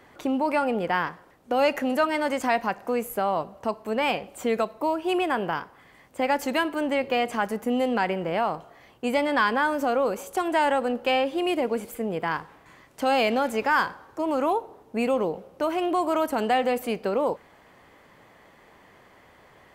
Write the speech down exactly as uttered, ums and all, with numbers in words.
김보경입니다. 너의 긍정에너지 잘 받고 있어. 덕분에 즐겁고 힘이 난다. 제가 주변 분들께 자주 듣는 말인데요. 이제는 아나운서로 시청자 여러분께 힘이 되고 싶습니다. 저의 에너지가 꿈으로, 위로로, 또 행복으로 전달될 수 있도록